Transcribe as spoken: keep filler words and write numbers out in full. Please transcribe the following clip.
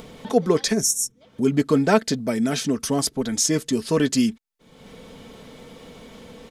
Blood tests will be conducted by National Transport and Safety Authority